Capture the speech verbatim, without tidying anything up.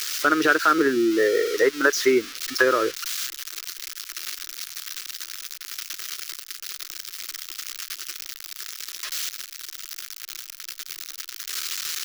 فانا مش عارف اعمل العيد ميلاد فين، انت ايه رايك؟